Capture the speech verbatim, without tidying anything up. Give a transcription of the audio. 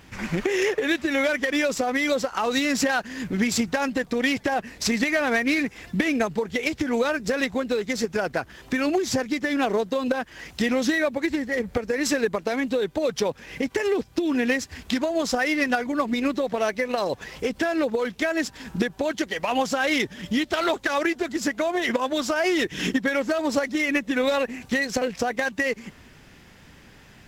En este lugar, queridos amigos, audiencia, visitantes, turistas, si llegan a venir, vengan, porque este lugar, ya les cuento de qué se trata, pero muy cerquita hay una rotonda que nos lleva, porque este pertenece al departamento de Pocho. Están los túneles que vamos a ir en algunos minutos para aquel lado. Están los volcanes de Pocho que vamos a ir. Y están los cabritos que se comen y vamos a ir. Y, pero estamos aquí en este lugar que es Salzacate.